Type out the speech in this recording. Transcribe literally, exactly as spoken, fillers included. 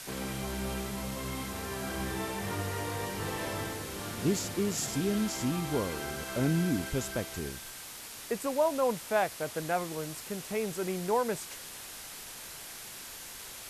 This is C N C World, a new perspective. It's a well-known fact that the Netherlands contains an enormous